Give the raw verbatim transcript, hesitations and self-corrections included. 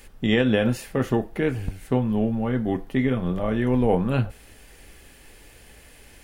en lens for sukker, som nå må jeg bort til Grønnelag og låne.